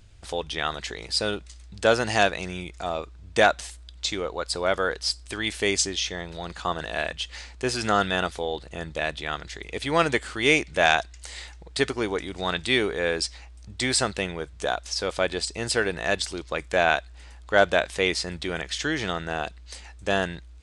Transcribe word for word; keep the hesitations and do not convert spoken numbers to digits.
full geometry. So it doesn't have any uh, depth to it whatsoever. It's three faces sharing one common edge. This is non-manifold and bad geometry. If you wanted to create that, typically what you'd want to do is do something with depth. So if I just insert an edge loop like that, grab that face and do an extrusion on that, then